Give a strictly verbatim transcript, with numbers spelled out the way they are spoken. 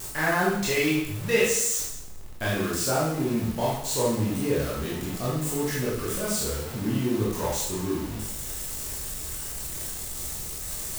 And take this! And a resounding box on the ear made the unfortunate professor reel across the room.